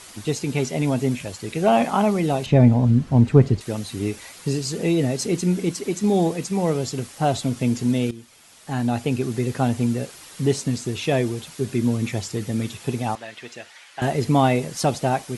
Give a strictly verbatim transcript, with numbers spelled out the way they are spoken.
just in case anyone's interested, because I don't, I don't really like sharing on, on Twitter, to be honest with you, because it's, you know, it's, it's, it's, it's more, it's more of a sort of personal thing to me. And I think it would be the kind of thing that listeners to the show would, would be more interested than me just putting out there on Twitter. Uh, is my Substack, which